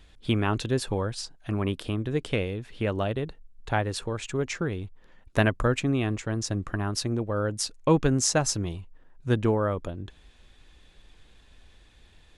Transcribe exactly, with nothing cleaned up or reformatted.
He mounted his horse, and when he came to the cave, he alighted, tied his horse to a tree, then approaching the entrance and pronouncing the words, "Open, Sesame!" the door opened.